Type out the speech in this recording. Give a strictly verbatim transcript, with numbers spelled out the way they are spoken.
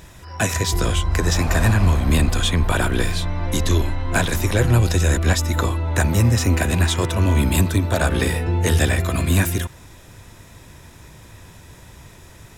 Hay gestos que desencadenan movimientos imparables. Y tú, al reciclar una botella de plástico, también desencadenas otro movimiento imparable, el de la economía circular.